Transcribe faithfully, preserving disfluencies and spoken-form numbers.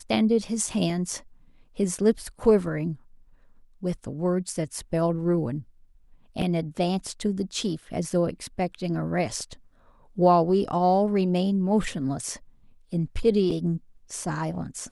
extended his hands, his lips quivering with the words that spelled ruin, and advanced to the chief as though expecting arrest, while we all remained motionless in pitying silence.